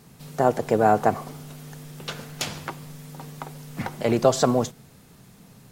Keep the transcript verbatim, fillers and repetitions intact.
tältä keväältä. Eli tuossa muist